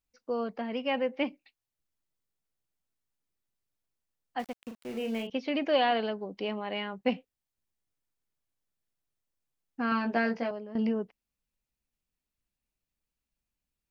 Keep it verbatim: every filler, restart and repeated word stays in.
इसको तहरी क्या देते हैं? अच्छा, खिचड़ी नहीं, खिचड़ी तो यार अलग होती है हमारे यहाँ पे। हाँ, दाल चावल वाली होती